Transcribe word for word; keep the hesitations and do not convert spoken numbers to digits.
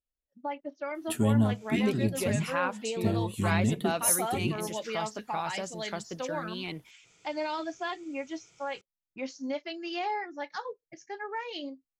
Like the storms will form like right under the river. You just have to rise above everything and just trust the process and trust the journey. And and then all of a sudden you're just like you're sniffing the air. It's like, oh, it's gonna rain.